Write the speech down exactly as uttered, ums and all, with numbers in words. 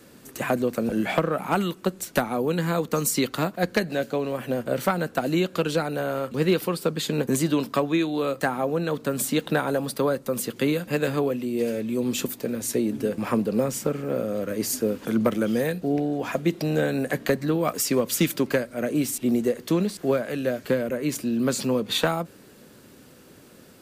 الاتحاد الوطني الحر علقت تعاونها وتنسيقها، أكدنا كونه احنا رفعنا التعليق رجعنا، وهذه فرصة باش نزيدوا نقويوا تعاوننا وتنسيقنا على مستوى التنسيقية. هذا هو اللي اليوم شفت أنا السيد محمد الناصر رئيس البرلمان، وحبيت نأكد له سواء بصفته كرئيس لنداء تونس وإلا كرئيس لمجلس نواب الشعب